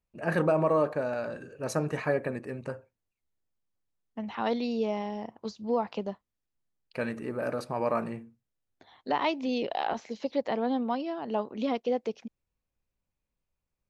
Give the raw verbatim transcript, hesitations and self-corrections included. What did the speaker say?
اخر بقى مره ك... رسمتي حاجه كانت امتى؟ من حوالي آه، اسبوع كده. كانت ايه بقى الرسمه، عباره عن ايه؟ لا عادي، اصل فكرة الوان المية لو ليها كده تكنيك